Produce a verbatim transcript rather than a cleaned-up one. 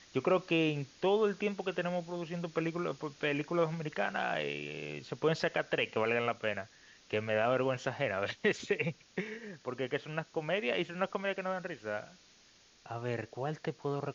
Yo creo que en todo el tiempo que tenemos produciendo películas, pe- películas americanas, eh, se pueden sacar tres que valgan la pena. Que me da vergüenza ajena a veces. Porque que son unas comedias y son unas comedias que no dan risa. A ver, ¿cuál te puedo